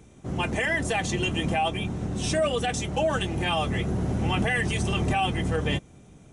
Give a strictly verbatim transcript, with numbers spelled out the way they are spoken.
My parents actually lived in Calgary. Cheryl was actually born in Calgary. My parents used to live in Calgary for a bit.